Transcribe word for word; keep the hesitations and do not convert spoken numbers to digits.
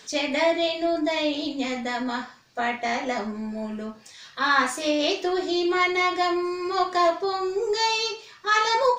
చెదరెను దైన్యదమ పటలమ్ములు ఆ సేతు హిమనగం ఒక పొంగై అలము